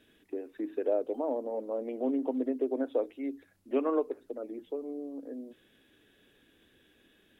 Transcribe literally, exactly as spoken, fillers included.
que así será tomado. No, no hay ningún inconveniente con eso. Aquí yo no lo personalizo en, en